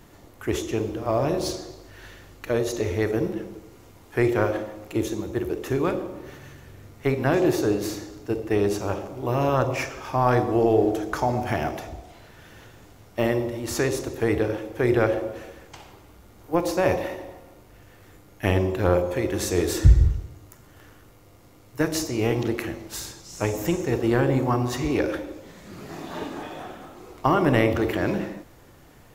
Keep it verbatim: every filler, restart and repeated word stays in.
Christian dies, goes to heaven. Peter gives him a bit of a tour. He notices that there's a large, high-walled compound. And he says to Peter, Peter, what's that? And uh, Peter says, that's the Anglicans. They think they're the only ones here. I'm an Anglican,